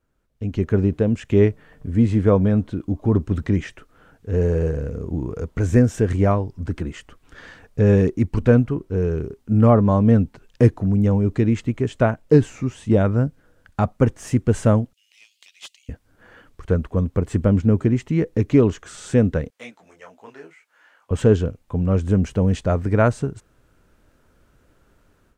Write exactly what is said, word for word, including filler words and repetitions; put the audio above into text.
em que acreditamos que é visivelmente o corpo de Cristo, a presença real de Cristo. E, portanto, normalmente a comunhão eucarística está associada à participação na Eucaristia. Portanto, quando participamos na Eucaristia, aqueles que se sentem em comunhão com Deus, ou seja, como nós dizemos, estão em estado de graça,